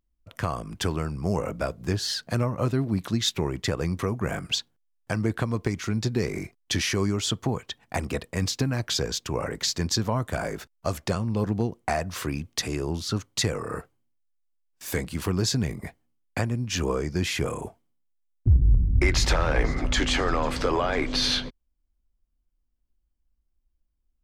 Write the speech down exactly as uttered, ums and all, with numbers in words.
com to learn more about this and our other weekly storytelling programs. And become a patron today to show your support and get instant access to our extensive archive of downloadable ad-free tales of terror. Thank you for listening and enjoy the show. It's time to turn off the lights